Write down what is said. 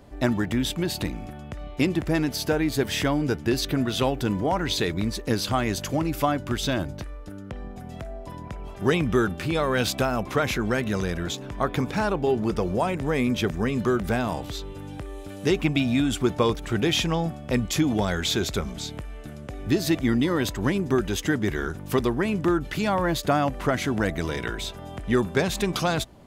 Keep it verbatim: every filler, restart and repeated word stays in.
and reduce misting. Independent studies have shown that this can result in water savings as high as twenty-five percent. Rainbird P R S-style pressure regulators are compatible with a wide range of Rainbird valves. They can be used with both traditional and two-wire systems. Visit your nearest Rainbird distributor for the Rainbird P R S-style pressure regulators. Your best-in-class